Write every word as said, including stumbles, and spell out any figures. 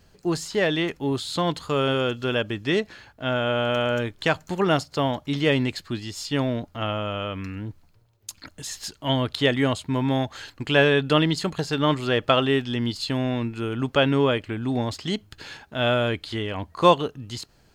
Aussi aller au centre de la B D, euh, car pour l'instant, il y a une exposition euh, en, qui a lieu en ce moment. Donc là, dans l'émission précédente, je vous avais parlé de l'émission de Lupano avec le loup en slip, euh, qui est encore disponible